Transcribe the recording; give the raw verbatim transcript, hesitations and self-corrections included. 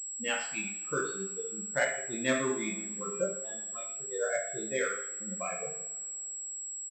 nasty curses that we practically never read in worship and might forget are actually there in the Bible.